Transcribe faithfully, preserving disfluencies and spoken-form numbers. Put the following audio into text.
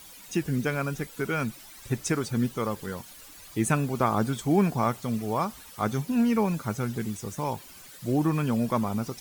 같이 등장하는 책들은 대체로 재밌더라고요. 예상보다 아주 좋은 과학 정보와 아주 흥미로운 가설들이 있어서 모르는 용어가 많아서